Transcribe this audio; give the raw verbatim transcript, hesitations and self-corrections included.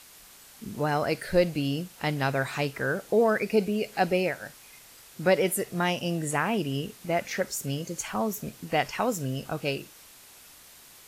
Well, it could be another hiker, or it could be a bear. But it's my anxiety that trips me, to tells me that tells me, okay,